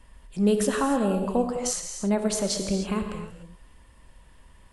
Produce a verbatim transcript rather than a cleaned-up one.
It makes a holiday in Colchis whenever such a thing happens.